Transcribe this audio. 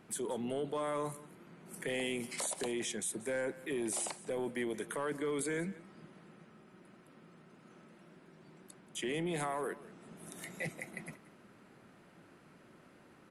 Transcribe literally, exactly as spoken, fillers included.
to a mobile paying station. So that is that will be where the card goes in. Jamie Howard.